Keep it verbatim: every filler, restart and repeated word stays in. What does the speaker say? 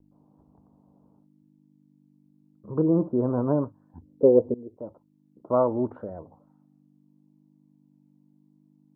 Блинки эн эн эн сто восемьдесят два лучшие.